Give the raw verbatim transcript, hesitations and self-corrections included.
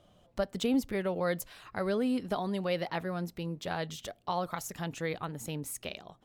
But the James Beard Awards are really the only way that everyone's being judged all across the country on the same scale.